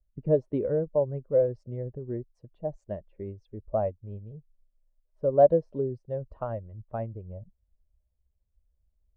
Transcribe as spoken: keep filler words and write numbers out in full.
"Because the herb only grows near the roots of chestnut trees," replied Mimi. "So let us lose no time in finding it."